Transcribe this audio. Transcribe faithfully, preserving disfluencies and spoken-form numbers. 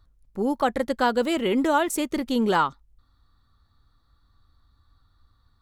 பூ கட்டறதுக்காகவே ரெண்டு ஆள் சேர்த்து இருக்கீங்களா?